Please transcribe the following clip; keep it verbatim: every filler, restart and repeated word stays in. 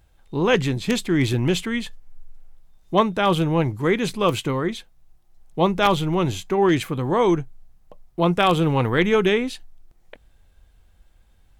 Legends, Histories, and Mysteries, one thousand one Greatest Love Stories, one thousand one Stories for the Road, one thousand one Radio Days,